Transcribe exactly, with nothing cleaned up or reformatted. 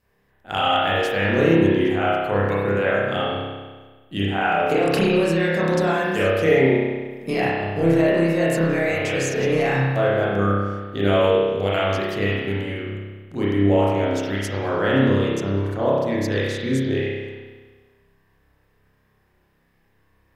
uh, and his family. And then you have Cory Booker there. Um, you have Gayle King was there a couple times. Gayle King. Yeah, we've had we've had some very interesting. Yeah. I remember, you know, when I was a kid, when you would be walking on the street somewhere randomly, and someone would come up to you and say, "Excuse me."